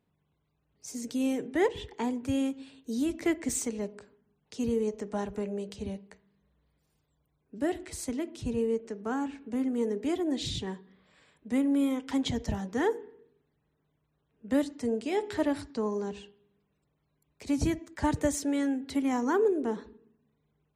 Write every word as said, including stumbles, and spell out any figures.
Сізге бір әлде екі кісілік кереуеті бар бөлме керек? Бір кісілік кереуеті бар бөлмені беріңізші. Бөлме қанша тұрады? Бір түнге қырық доллар. Кредит картасымен төлей аламын ба?